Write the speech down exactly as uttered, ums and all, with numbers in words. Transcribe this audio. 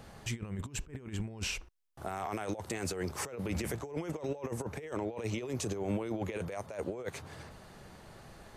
υγειονομικούς περιορισμούς. Uh, I know lockdowns are incredibly difficult and we've got a lot of repair and a lot of healing to do and we will get about that work.